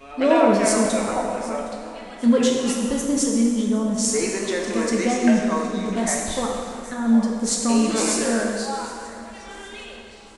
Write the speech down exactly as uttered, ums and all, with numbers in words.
Law was a sort of cockfight, in which it was the business of injured honesty to get again the best pluck and the strongest spurs.